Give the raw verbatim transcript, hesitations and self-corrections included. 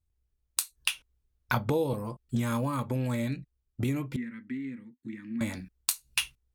aboro nyawang abongwen bino pyera abiro wiya angwen.